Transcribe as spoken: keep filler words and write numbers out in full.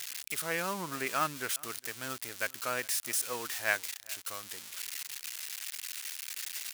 If I only understood the motive that guides this old hag, she continued.